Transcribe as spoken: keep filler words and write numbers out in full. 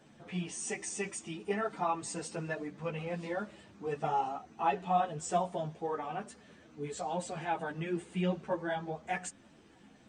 P six sixty intercom system that we put in there with uh, iPod and cell phone port on it. We also have our new field programmable X